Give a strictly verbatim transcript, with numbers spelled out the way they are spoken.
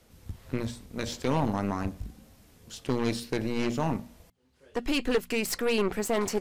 And that's, that's still on my mind. Still is thirty years on. The people of Goose Green presented